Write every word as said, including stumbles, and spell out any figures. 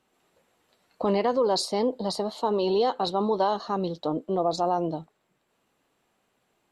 Quan era adolescent, la seva família es va mudar a Hamilton, Nova Zelanda.